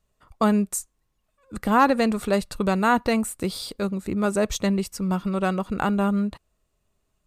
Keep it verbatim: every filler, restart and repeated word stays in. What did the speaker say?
Und gerade wenn du vielleicht drüber nachdenkst, dich irgendwie mal selbstständig zu machen oder noch einen anderen